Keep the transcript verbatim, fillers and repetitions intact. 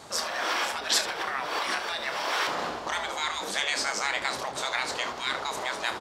Кроме дворов, взялись за реконструкцию городских парков, мест для